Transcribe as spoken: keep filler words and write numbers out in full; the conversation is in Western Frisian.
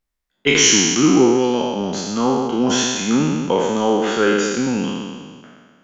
Ik soe bliuwe wolle oant no tongersdei jûn of no freedtejûn.